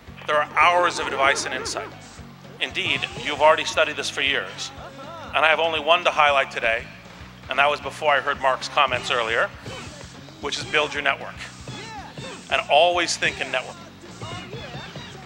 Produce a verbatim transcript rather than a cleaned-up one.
There are hours of advice and insight. Indeed, you've already studied this for years. And I have only one to highlight today, and that was before I heard Mark's comments earlier, which is build your network. And always think in network.